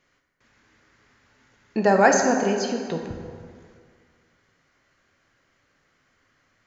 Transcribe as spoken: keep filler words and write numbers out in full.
давай смотреть ютуб